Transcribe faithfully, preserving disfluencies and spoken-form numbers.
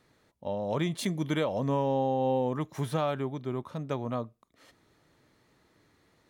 어, 어린 친구들의 언어를 구사하려고 노력한다거나